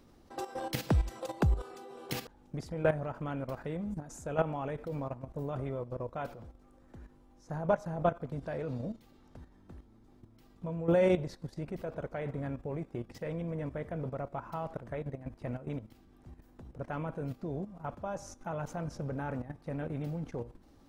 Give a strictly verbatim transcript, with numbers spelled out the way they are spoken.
Bismillahirrahmanirrahim. Assalamualaikum warahmatullahi wabarakatuh. Sahabat-sahabat pecinta ilmu, memulai diskusi kita terkait dengan politik, saya ingin menyampaikan beberapa hal terkait dengan channel ini. Pertama tentu, apa alasan sebenarnya channel ini muncul?